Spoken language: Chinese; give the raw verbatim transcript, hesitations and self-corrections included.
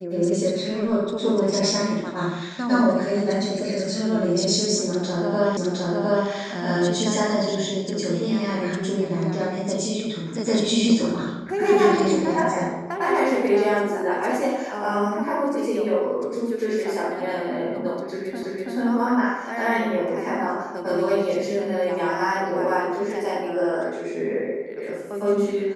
有一些村落就会在山里的话，那我可以完全在这个村落里面休息，能找到个能找到个呃居家的就是酒店呀，然后住一晚，第二天再继续徒步，再继续走嘛，可以可以这个样子。当然是可以这样子的，而且，呃，它不仅仅有住就是小镇呃那种就是就是村庄嘛，当然你也会看到很多野生的羊啊、牛啊，就是在那个就是呃风区